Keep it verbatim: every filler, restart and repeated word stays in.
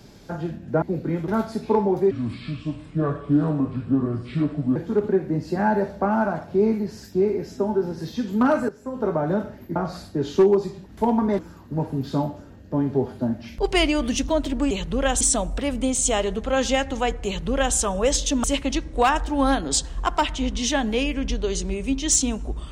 da cumprindo de se promover justiça, que é aquela de garantir a cobertura previdenciária para aqueles que estão desassistidos, mas estão trabalhando e as pessoas e que formam uma função tão importante. O período de contribuir duração previdenciária do projeto vai ter duração estimada de cerca de quatro anos, a partir de janeiro de dois mil e vinte e cinco.